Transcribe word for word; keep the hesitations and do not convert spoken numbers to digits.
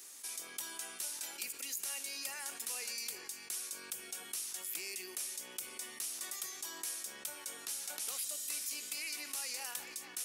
и в признания твои верю. То, что ты теперь моя